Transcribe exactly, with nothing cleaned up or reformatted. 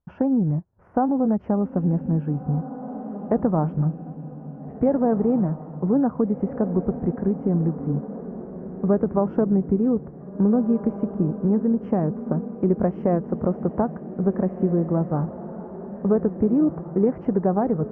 отношениями с самого начала совместной жизни. Это важно. В первое время вы находитесь как бы под прикрытием любви. В этот волшебный период многие косяки не замечаются или прощаются просто так, за красивые глаза. В этот период легче договариваться